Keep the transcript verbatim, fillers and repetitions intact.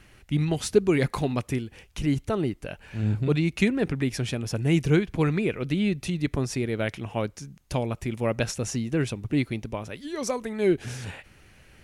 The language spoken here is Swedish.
Vi måste börja komma till kritan lite. Mm-hmm. Och det är ju kul med en publik som känner så här, nej, dra ut på det mer. Och det är ju tydligt på en serie verkligen har ett, talat till våra bästa sidor som publik och inte bara säga, ge oss allting nu.